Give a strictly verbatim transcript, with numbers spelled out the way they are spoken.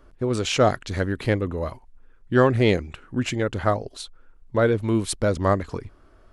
It was a shock to have your candle go out. Your own hand, reaching out to Howells, might have moved spasmodically.